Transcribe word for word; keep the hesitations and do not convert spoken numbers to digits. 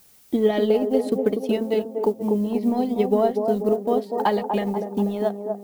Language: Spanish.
La ley de supresión del comunismo llevó a estos grupos a la clandestinidad.